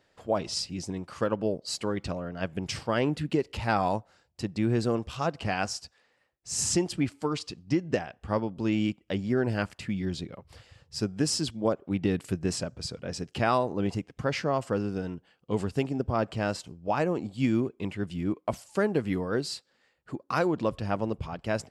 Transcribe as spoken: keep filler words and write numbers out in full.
twice. He's an incredible storyteller, and I've been trying to get Cal to do his own podcast since we first did that, probably a year and a half, two years ago. So this is what we did for this episode. I said, Cal, let me take the pressure off rather than overthinking the podcast. Why don't you interview a friend of yours who I would love to have on the podcast